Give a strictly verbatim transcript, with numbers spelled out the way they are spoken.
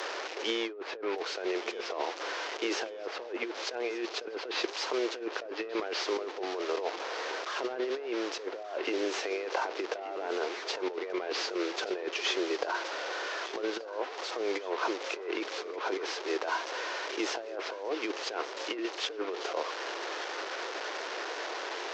이유셉 목사님께서 이사야서 육 장 일 절에서 십삼 절까지의 말씀을 본문으로 하나님의 임재가 인생의 답이다 라는 제목의 말씀 전해주십니다. 먼저 성경 함께 읽도록 하겠습니다. 이사야서 육 장 일 절부터